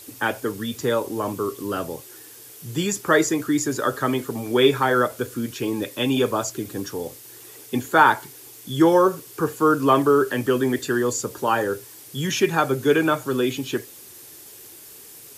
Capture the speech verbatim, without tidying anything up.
at the retail lumber level. These price increases are coming from way higher up the food chain than any of us can control. In fact, your preferred lumber and building materials supplier, you should have a good enough relationship